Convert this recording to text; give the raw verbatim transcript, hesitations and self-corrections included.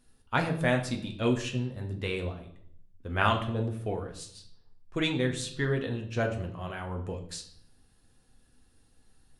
I have fancied the ocean and the daylight, the mountain and the forests, putting their spirit and judgment on our books.